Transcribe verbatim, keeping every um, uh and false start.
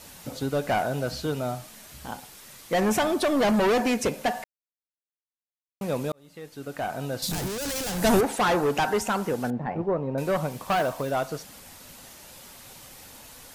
值得感恩的事呢？啊，人生中有冇一啲值得？有沒有一些值得感恩的事？如果你能夠好快回答呢三條問題，如果你能夠很快地回答這。